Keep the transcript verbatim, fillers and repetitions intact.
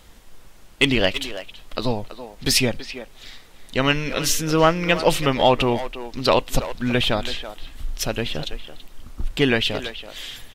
Indirekt. Also, ein bisschen. Ja, man uns so waren ganz offen mit dem Auto. Unser Auto zerlöchert. Zerlöchert? Gelöchert.